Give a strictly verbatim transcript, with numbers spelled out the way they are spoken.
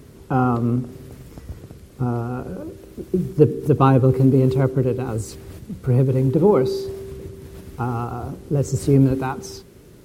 um, uh, the, the Bible can be interpreted as prohibiting divorce. Uh, let's assume that that's